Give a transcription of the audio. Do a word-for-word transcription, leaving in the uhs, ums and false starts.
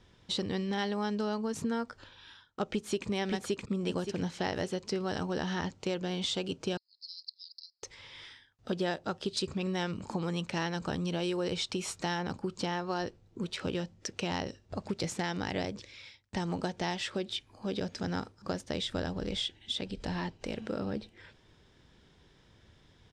És önállóan dolgoznak. A piciknél meg picik mindig picik. Ott van a felvezető valahol a háttérben, és segíti a hogy a, a kicsik még nem kommunikálnak annyira jól és tisztán a kutyával, úgyhogy ott kell a kutya számára egy támogatás, hogy, hogy ott van a gazda is valahol, és segít a háttérből, hogy